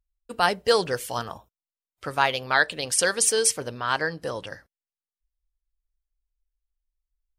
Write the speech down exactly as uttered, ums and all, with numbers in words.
by Builder Funnel, providing marketing services for the modern builder.